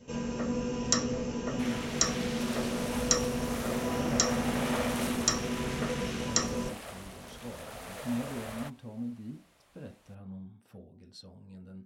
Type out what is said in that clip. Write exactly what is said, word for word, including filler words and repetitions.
Med Anton dit berättar han om fågelsången, den